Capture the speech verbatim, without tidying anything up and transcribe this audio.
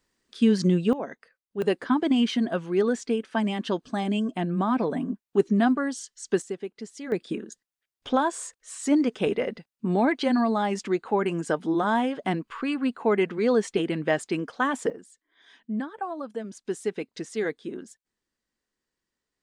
Hughes New York, with a combination of real estate financial planning and modeling with numbers specific to Syracuse, plus syndicated, more generalized recordings of live and pre-recorded real estate investing classes, not all of them specific to Syracuse.